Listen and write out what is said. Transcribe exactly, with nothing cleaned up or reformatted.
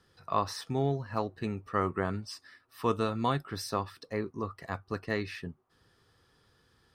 are small helping programs for the Microsoft Outlook application.